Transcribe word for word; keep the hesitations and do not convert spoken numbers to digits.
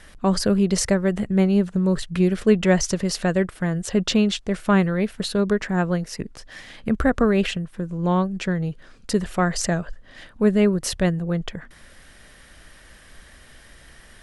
Also, he discovered that many of the most beautifully dressed of his feathered friends had changed their finery for sober traveling suits, in preparation for the long journey to the far south, where they would spend the winter.